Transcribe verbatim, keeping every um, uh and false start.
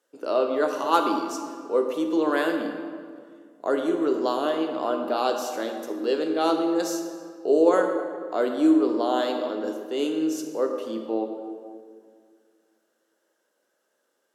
of your hobbies or people around you? Are you relying on God's strength to live in godliness, or are you relying on the things or people